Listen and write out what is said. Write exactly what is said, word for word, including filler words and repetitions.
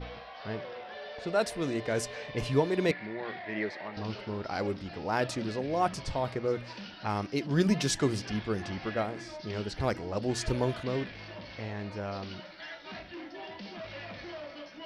right? So that's really it, guys. If you want me to make more videos on monk mode, I would be glad to. There's a lot to talk about. Um, it really just goes deeper and deeper, guys. You know, there's kind of like levels to monk mode, and um,